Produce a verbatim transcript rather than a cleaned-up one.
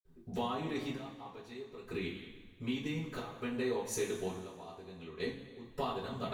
വായുരഹിത അപചയ പ്രക്രിയയിൽ methane, carbon dye oxide പോലുള്ള വാതകങ്ങളുടെ ഉത്പാദനം നടക്കും.